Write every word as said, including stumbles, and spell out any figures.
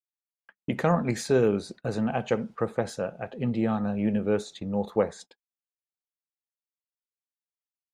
He currently serves as an adjunct professor at Indiana University Northwest.